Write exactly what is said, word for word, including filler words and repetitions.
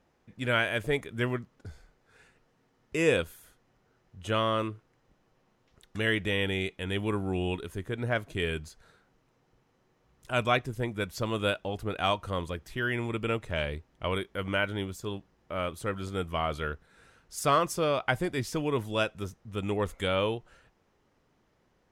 you know, I, I think there would, if John married Danny and they would have ruled, if they couldn't have kids, I'd like to think that some of the ultimate outcomes, like Tyrion would have been okay. I would imagine he was still uh, served as an advisor. Sansa, I think they still would have let the the North go.